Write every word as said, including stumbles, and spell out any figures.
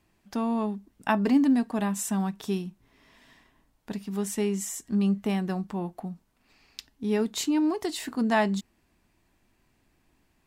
Estou abrindo meu coração aqui para que vocês me entendam um pouco. E eu tinha muita dificuldade